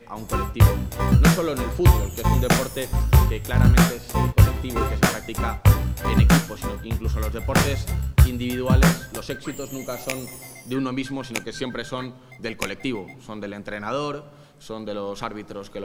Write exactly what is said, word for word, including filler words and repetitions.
a un colectivo, no solo en el fútbol, que es un deporte que claramente es colectivo y que se practica en equipo, sino que incluso los deportes individuales, los éxitos nunca son de uno mismo, sino que siempre son del colectivo, son del entrenador, son de los árbitros que lo